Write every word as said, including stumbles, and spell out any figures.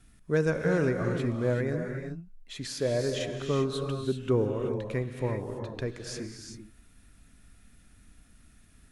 "Rather early, aren't you, Marian?" she said as she closed the door and came forward to take a seat.